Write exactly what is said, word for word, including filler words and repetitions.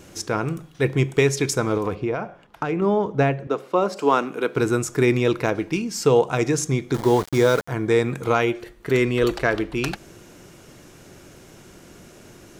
It's done. Let me paste it somewhere over here. I know that the first one represents cranial cavity, so I just need to go here and then write cranial cavity.